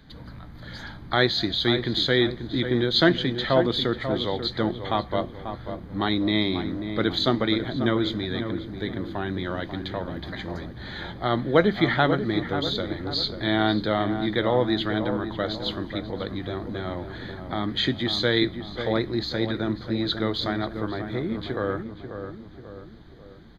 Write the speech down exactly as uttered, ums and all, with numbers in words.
will come up first. I see. So you can say, you can essentially tell the search results don't pop up my name, but if somebody knows me, they can they can find me, or I can tell them to join. Um, what if you haven't made those settings and um, you get all of these random requests from people that you don't know? Um, should you say, politely say to them, please go sign up for my page, or?